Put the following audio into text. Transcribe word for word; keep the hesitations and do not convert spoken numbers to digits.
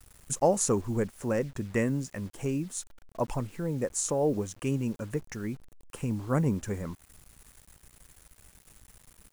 also who had fled to dens and caves, upon hearing that Saul was gaining a victory, came running to him.